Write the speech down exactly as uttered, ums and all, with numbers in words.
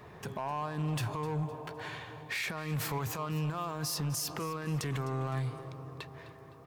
awe and hope shine forth on us in splendid light.